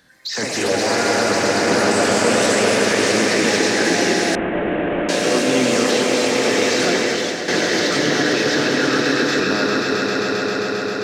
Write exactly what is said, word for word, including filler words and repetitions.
Se activará los niños de diez años.